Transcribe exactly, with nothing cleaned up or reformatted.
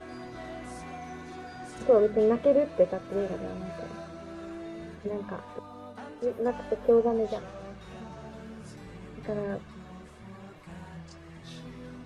そう、別に泣けるって歌ってる映画ではないけど、なんか泣くと興ざめじゃん。だから